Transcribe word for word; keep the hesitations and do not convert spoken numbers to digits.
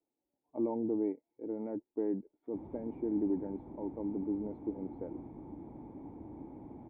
Along the way, Renard paid substantial dividends out of the business to himself.